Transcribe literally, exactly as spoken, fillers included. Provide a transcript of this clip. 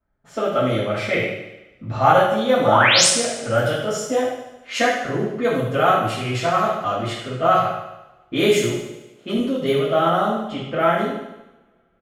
तमे वर्षे भारतीयमानकस्य रजतस्य षट् रूप्यमुद्राविशेषाः आविष्कृताः, येषु हिन्दुदेवतानां चित्राणि